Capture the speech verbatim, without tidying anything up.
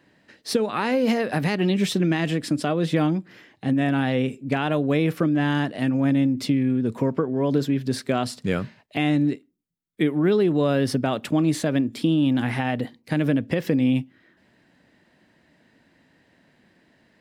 So I have I've had an interest in magic since I was young, and then I got away from that and went into the corporate world, as we've discussed. Yeah. And it really was about twenty seventeen, I had kind of an epiphany.